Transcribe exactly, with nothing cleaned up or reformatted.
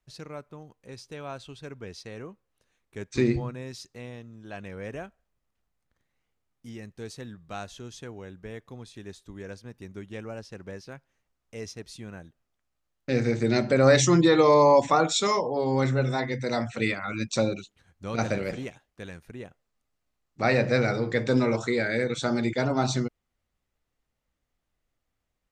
hace rato este vaso cervecero que tú Sí, pones en la nevera y entonces el vaso se vuelve como si le estuvieras metiendo hielo a la cerveza. Excepcional. excepcional. ¿Pero es un hielo falso o es verdad que te la enfría al echar No, la te la cerveza? enfría, te la enfría. Vaya tela, tú, qué tecnología, ¿eh? Los americanos van siempre